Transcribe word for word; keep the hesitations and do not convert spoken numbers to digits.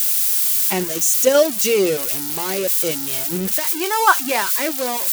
And they still do, in my opinion. That, you know what? Yeah, I will